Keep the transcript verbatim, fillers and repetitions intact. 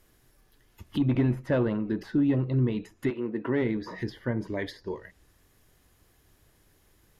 He begins telling the two young inmates digging the graves his friend's life story.